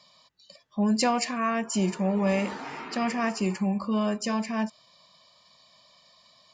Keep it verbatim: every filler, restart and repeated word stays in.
红交叉棘虫为交叉棘虫科交叉